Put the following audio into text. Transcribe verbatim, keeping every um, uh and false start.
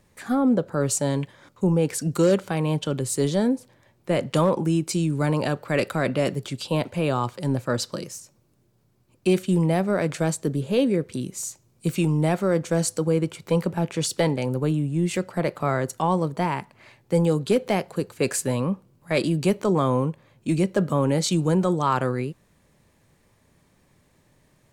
become the person who makes good financial decisions that don't lead to you running up credit card debt that you can't pay off in the first place. If you never address the behavior piece, if you never address the way that you think about your spending, the way you use your credit cards, all of that, then you'll get that quick fix thing, right? You get the loan, you get the bonus, you win the lottery.